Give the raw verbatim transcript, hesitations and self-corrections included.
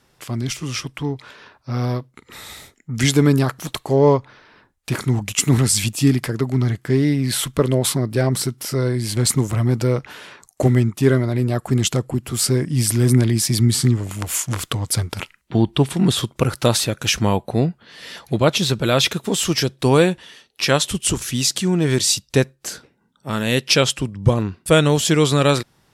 това нещо, защото а, виждаме някакво такова технологично развитие или как да го нарека и супер много се надявам след известно време да коментираме, нали, някои неща, които са излезнали и са измислени в, в, в, в този център. Поотупваме се от прахта сякаш малко, обаче забеляваш какво се случва. Той е част от Софийския университет, а не е част от БАН. Това е много сериозна разлика.